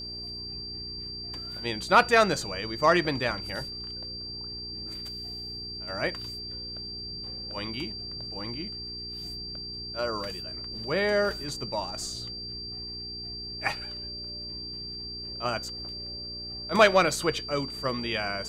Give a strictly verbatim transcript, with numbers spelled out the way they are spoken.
I mean, it's not down this way. We've already been down here. Alright. Boingy. Boingy. Alrighty then. Where is the boss? Oh, that's... I might want to switch out from the uh,